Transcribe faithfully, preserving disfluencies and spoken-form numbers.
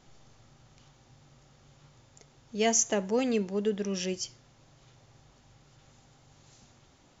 я с тобой не буду дружить